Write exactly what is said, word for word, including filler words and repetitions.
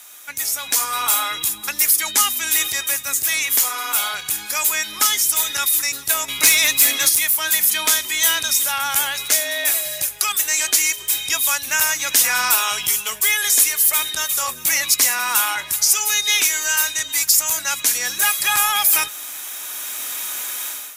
And this a war. And if you want to live, you better stay far. Cause when my son a fling down plate, you no safe and lift your wife behind the stars. Yeah. Come in your Jeep, your van and your car. You no really safe from that up-range car. So when you hear all the big sound a play, lock off.